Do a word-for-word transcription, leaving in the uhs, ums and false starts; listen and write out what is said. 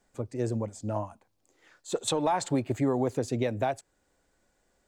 conflict is and what it's not. So, so last week, if you were with us again, that's